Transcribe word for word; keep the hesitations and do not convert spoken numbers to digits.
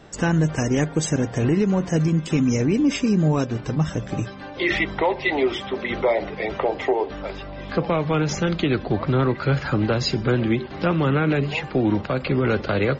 افغانستان له تریاکو سره تړلي معتادین کیمیاوي نشي موادو ته مخه کړي. If it continues to be banned and controlled as it is. که په افغانستان کې د کوکنارو کښت همداسې بند وي، دا معنا لري چې په اروپا کې به له تریاکو